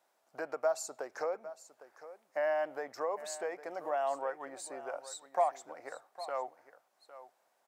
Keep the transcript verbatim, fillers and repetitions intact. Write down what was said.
did the best that they could, and they drove a stake in the ground right where you see this, approximately here. So